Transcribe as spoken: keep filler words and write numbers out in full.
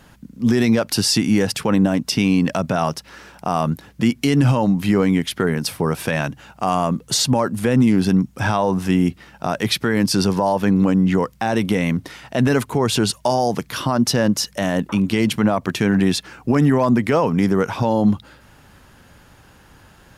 leading up to C E S twenty nineteen about um, the in-home viewing experience for a fan, um, smart venues and how the uh, experience is evolving when you're at a game. And then, of course, there's all the content and engagement opportunities when you're on the go, neither at home